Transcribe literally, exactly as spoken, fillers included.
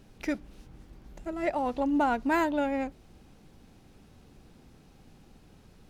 คือถ้าไล่ออกลำบากมากเลยอะ